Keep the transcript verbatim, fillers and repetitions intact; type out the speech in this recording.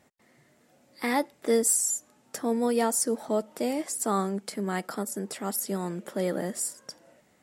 Add this Tomoyasu Hotte song to my Concentración playlist.